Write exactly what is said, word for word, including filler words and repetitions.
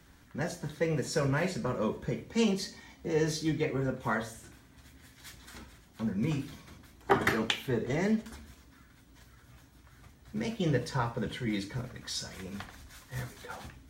And that's the thing that's so nice about opaque paints, is you get rid of the parts underneath that don't fit in, making the top of the trees kind of exciting. There we go.